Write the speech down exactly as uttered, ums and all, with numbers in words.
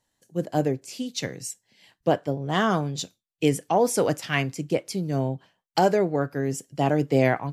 with other teachers, but the lounge is also a time to get to know other workers that are there on